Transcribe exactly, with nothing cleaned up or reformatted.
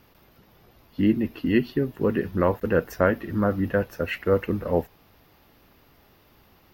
Jene Kirche wurde im Laufe der Zeit immer wieder zerstört und aufgegeben.